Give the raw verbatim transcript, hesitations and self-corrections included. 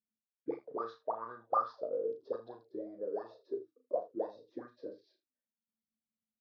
Pick was born in Boston and attended the University of Massachusetts.